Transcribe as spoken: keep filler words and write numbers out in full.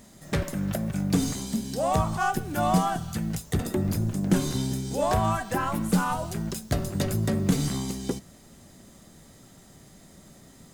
War up north, war down south.